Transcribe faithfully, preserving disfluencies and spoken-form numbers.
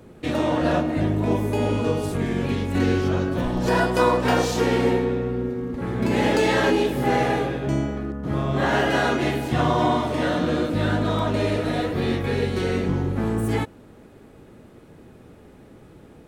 Dans la plus profonde obscurité, j'attends, j'attends caché, mais rien n'y fait. Malin méfiant, rien ne vient dans les rêves éveillés.